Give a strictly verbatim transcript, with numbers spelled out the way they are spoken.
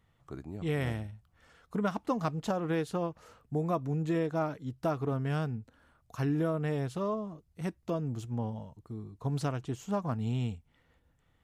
거든요. 예. 네. 그러면 합동 감찰을 해서 뭔가 문제가 있다 그러면 관련해서 했던 무슨 뭐 그 검사랄지 수사관이